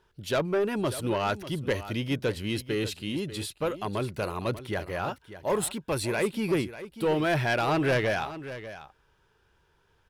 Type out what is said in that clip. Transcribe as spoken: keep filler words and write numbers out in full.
جب میں نے مصنوعات کی بہتری کی تجویز پیش کی جس پر عمل درآمد کیا گیا اور اس کی پذیرائی کی گئی تو میں حیران رہ گیا۔